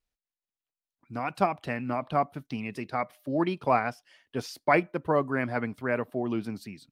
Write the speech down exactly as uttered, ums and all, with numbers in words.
Not top ten, not top fifteen. It's a top forty class, despite the program having three out of four losing seasons.